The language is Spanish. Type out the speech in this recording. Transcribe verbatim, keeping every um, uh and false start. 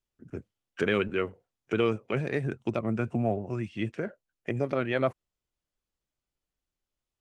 creo yo. Pero después es justamente como vos dijiste, encontraría la